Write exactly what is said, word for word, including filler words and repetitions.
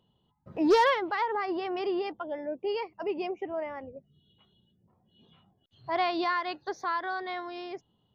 ये लो एम्पायर भाई, ये मेरी ये पकड़ लो, ठीक है? अभी गेम शुरू होने वाली है। अरे यार, एक तो सारों ने मुझे